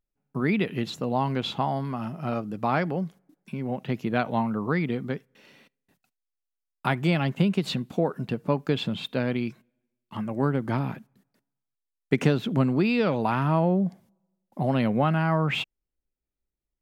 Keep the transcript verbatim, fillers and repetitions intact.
read it. It's the longest psalm uh, of the Bible. It won't take you that long to read it, but again, I think it's important to focus and study on the Word of God. Because when we allow only a one-hour